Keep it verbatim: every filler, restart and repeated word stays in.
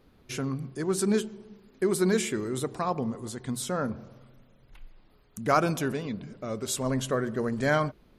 It was an it was an issue. It was a problem. It was a concern. God intervened. Uh, the swelling started going down.